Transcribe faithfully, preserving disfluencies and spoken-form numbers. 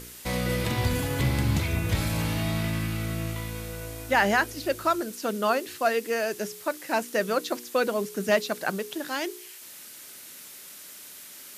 Ja, herzlich willkommen zur neuen Folge des Podcasts der Wirtschaftsförderungsgesellschaft am Mittelrhein.